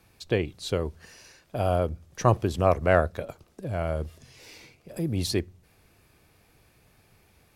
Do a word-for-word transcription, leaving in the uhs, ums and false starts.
state. So uh, Trump is not America. Uh, he's the